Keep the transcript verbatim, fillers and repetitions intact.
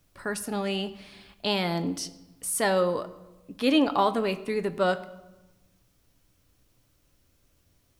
personally. And so getting all the way through the book